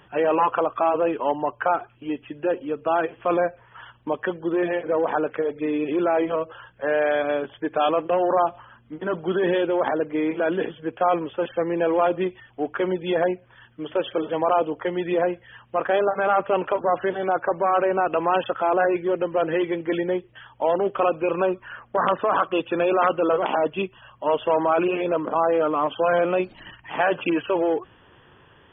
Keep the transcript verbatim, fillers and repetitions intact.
ayaa loo kala qaaday oo Maka iyo Jidda iyo Daaifa leh Maka gudaheeda waxa la kala geeyay ilaa iyo isbitaal dhowra mina gudaheeda waxa la geeyay ilaa lix isbitaal mustashfa min alwadi oo kamid yahay mustashfa aljamaraad oo kamid yahay marka ilaa meelahan ka baafinayna ka baarayna dhamaan shaqaalahaygii oo dhan baan heegan gelinay oo nu kala dirnay waxaan soo xaqiijinay ilaa hadda laba xaaji oo Soomaaliyeena maxay aan soo helnay xaaji isagoo